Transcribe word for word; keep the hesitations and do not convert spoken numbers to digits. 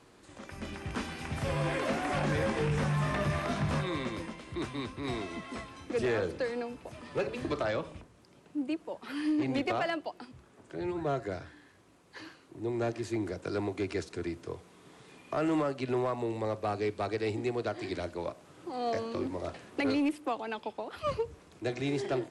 Hmm. Good Jill. Afternoon po. Nag-meet ba tayo? Hindi po. Hindi pa? pa lang po. Kanina umaga, nung nagising ka, alam mo, guest ka rito. Ano mga ginawa mong mga bagay-bagay na hindi mo dati ginagawa? Um, Ito yung mga... Naglinis po ako ng kuko. Naglinis ng